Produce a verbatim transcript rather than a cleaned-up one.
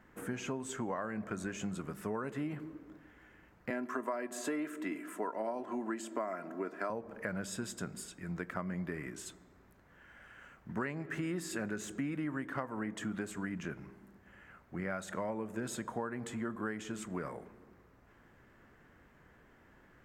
officials who are in positions of authority, and provide safety for all who respond with help and assistance in the coming days. Bring peace and a speedy recovery to this region. We ask all of this according to your gracious will.